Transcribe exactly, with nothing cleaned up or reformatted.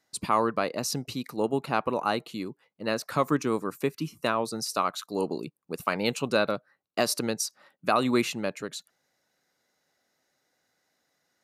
is powered by S and P Global Capital I Q and has coverage of over fifty thousand stocks globally with financial data, estimates, valuation metrics,